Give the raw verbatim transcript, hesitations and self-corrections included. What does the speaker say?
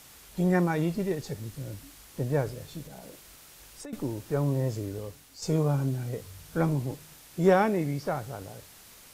ဒီညမှာအရေးကြီးတဲ့အချက်ကြီးကျွန်တော်တင်ပြစရာရှိတာလေစိတ်ကိုပြောင်းလဲစေတော့ဇေဝနာရဲ့ပြတ်မှုဒီဟာနေပြီးစဆလာတယ်